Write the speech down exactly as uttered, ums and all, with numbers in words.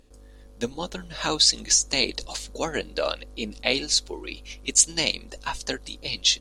The modern housing estate of Quarrendon in Aylesbury is named after the ancient